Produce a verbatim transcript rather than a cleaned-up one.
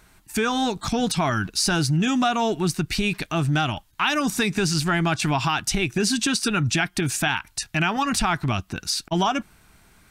Phil Coulthard says nu metal was the peak of metal. I don't think this is very much of a hot take. This is just an objective fact. And I want to talk about this. A lot of